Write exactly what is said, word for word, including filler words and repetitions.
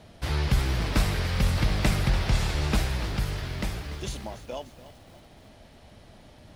This is Mark Feldman.